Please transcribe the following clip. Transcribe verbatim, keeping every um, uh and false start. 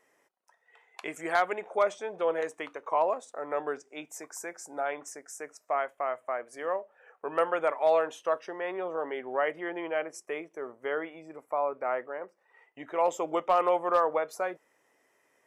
If you have any questions, don't hesitate to call us. Our number is eight six six, nine six six, five five five zero. Remember that all our instruction manuals are made right here in the United States. They're very easy to follow diagrams. You could also whip on over to our website,